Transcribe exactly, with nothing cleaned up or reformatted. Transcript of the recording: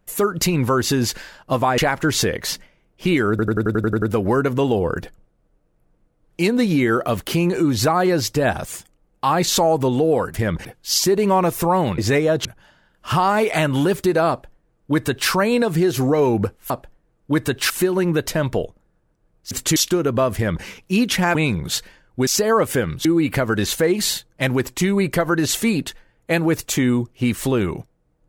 thirteen verses of Isaiah chapter six. Hear the word of the Lord. In the year of King Uzziah's death, I saw the Lord, him, sitting on a throne, Isaiah, high and lifted up, with the train of his robe up, with the tr- filling the temple. Two stood above him, each had wings. With seraphim, two he covered his face, and with two he covered his feet, and with two he flew.